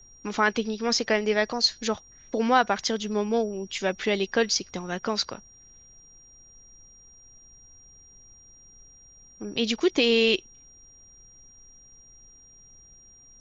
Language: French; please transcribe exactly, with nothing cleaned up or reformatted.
Enfin, techniquement, c'est quand même des vacances. Genre, pour moi, à partir du moment où tu vas plus à l'école, c'est que t'es en vacances, quoi. Et du coup, t'es...